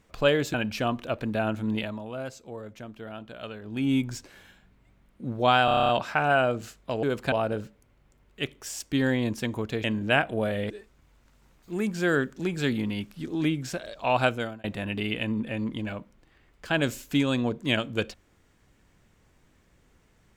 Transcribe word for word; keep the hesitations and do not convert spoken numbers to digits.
players who kind of jumped up and down from the M L S or have jumped around to other leagues, while have a lot of experience in quotation in that way, leagues are leagues are unique. Leagues all have their own identity, and and you know, kind of feeling what you know the. T-